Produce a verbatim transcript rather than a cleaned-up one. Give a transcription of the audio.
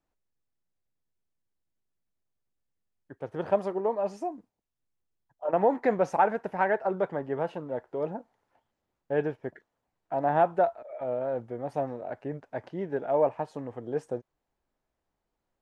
الترتيب الخمسه كلهم اساسا. انا ممكن، بس عارف انت في حاجات قلبك ما يجيبهاش انك تقولها. هي دي الفكره. انا هبدا آه، بمثلا اكيد اكيد الاول حاسه انه في الليسته دي